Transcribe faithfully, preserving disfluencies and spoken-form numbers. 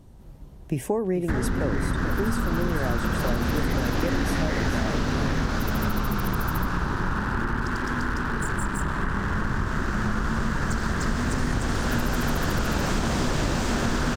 Before reading this post, please familiarize yourself with my Getting Started guide.